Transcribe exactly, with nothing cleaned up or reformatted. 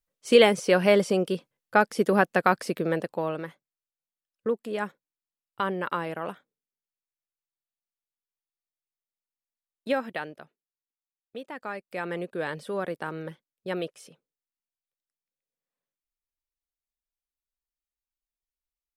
Silensio Helsinki kaksituhattakaksikymmentäkolme. Lukija Anna Airola. Johdanto. Mitä kaikkea me nykyään suoritamme ja miksi?